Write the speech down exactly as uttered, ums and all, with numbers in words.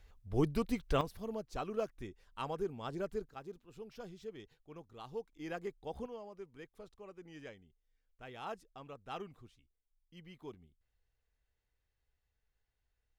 বৈদ্যুতিক ট্রান্সফর্মার চালু রাখতে আমাদের মাঝরাতের কাজের প্রশংসা হিসেবে কোনও গ্রাহক এর আগে কখনও আমাদের ব্রেকফাস্ট করাতে নিয়ে যায়নি, তাই আজ আমরা দারুণ খুশি। ইবি কর্মী